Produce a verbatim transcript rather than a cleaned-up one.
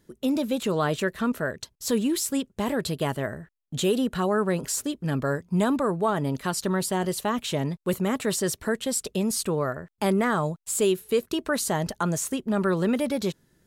individualize your comfort so you sleep better together. J D Power ranks Sleep Number number one in customer satisfaction with mattresses purchased in-store. And now, save fifty percent on the Sleep Number limited edition.